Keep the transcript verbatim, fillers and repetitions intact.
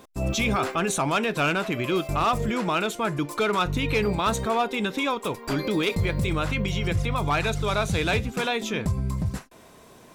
જી હા, અને સામાન્ય ધારણાથી વિરુદ્ધ આ ફ્લૂ માણસમાં ડુક્કરમાંથી કે એનું માંસ ખાવાથી નથી આવતો. ઉલટું એક વ્યક્તિમાંથી બીજી વ્યક્તિમાં વાયરસ દ્વારા સહેલાઈથી ફેલાય છે.